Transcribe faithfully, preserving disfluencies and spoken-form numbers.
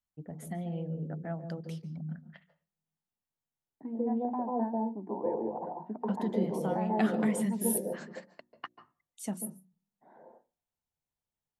一个三也有一个，不然我都听了。应该是二三四都有啊。哦，对对 ，sorry， 二三四，笑死。